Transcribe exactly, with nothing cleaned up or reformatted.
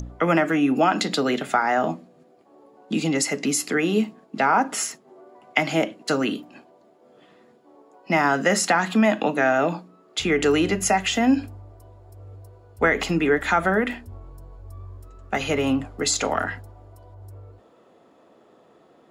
or whenever you want to delete a file, you can just hit these three dots and hit delete. Now this document will go to your deleted section where it can be recovered by hitting restore.